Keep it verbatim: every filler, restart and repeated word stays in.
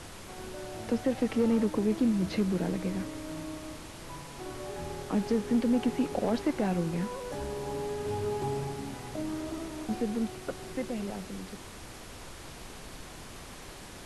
तो सिर्फ इसलिए नहीं रुकोगे कि मुझे बुरा लगेगा। और जिस दिन तुम्हें किसी और से प्यार हो गया उस दिन सबसे पहले आके मुझे